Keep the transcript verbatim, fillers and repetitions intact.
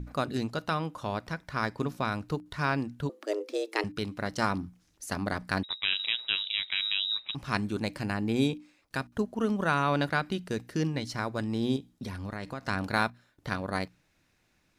ก่อนอื่นก็ต้องขอทักทายคุณผู้ฟังทุกท่านทุกพื้นที่กันเป็นประจำสำหรับการผ่านอยู่ในขณะนี้กับทุกเรื่องราวนะครับที่เกิดขึ้นในเช้าวันนี้อย่างไรก็ตามครับทางราย